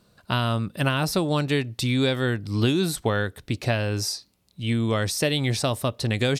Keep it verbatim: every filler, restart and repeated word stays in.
Um, and I also wondered, do you ever lose work because you are setting yourself up to negotiate